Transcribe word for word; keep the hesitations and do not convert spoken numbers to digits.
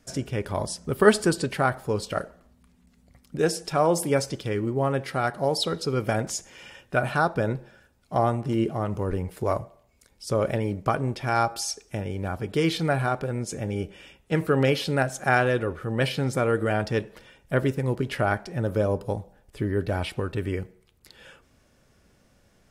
S D K calls. The first is to track flow start. This tells the S D K we want to track all sorts of events that happen on the onboarding flow. So any button taps, any navigation that happens, any information that's added or permissions that are granted, everything will be tracked and available through your dashboard to view.